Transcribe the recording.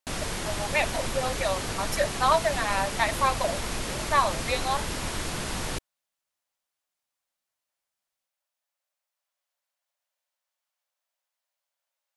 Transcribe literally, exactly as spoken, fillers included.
Bố mẹ cậu chưa kiểu nói chuyện rõ xem là tại sao cậu sao ở riêng không?